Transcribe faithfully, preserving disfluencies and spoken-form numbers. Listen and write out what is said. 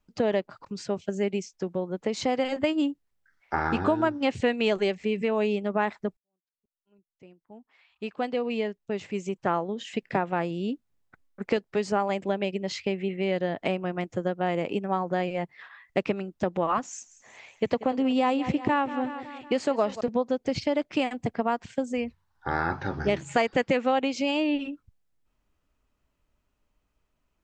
doutora que começou a fazer isso do bolo da Teixeira é daí. E como a Ah, minha família viveu aí no bairro da Ponte por muito tempo, e quando eu ia depois visitá-los, ficava aí, porque eu depois, além de Lamego, ainda cheguei a viver eh, em Moimenta da Beira e numa aldeia a caminho de Taboaço. Então, quando eu ia aí, ficava. Eu só gosto do bolo da Teixeira quente, acabado de fazer. ah, tá E a bem. receita teve origem aí.